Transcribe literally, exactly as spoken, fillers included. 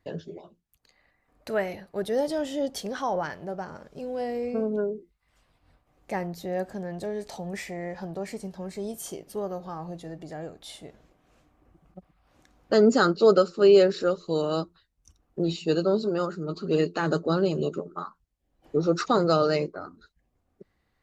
是吗？对，我觉得就是挺好玩的吧，因为嗯感觉可能就是同时很多事情同时一起做的话，我会觉得比较有趣。那你想做的副业是和你学的东西没有什么特别大的关联那种吗？比如说创造类的。